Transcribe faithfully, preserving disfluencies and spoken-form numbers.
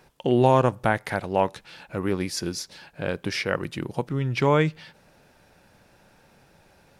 a lot of back catalog uh, releases uh, to share with you. Hope you enjoy.